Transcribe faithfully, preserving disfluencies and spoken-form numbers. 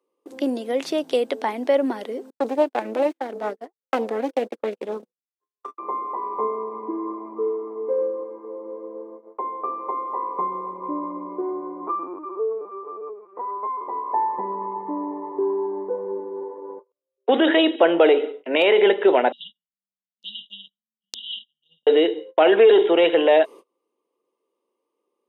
இந்நிகழ்ச்சியை கேட்டு பயன்பெறுமாறு புதுகை பண்பலை சார்பாக அன்போடு கேட்டுக்கொள்கிறோம். புதுகை பண்பலை நேயர்களுக்கு வணக்கம். பல்வேறு துறைகள்ல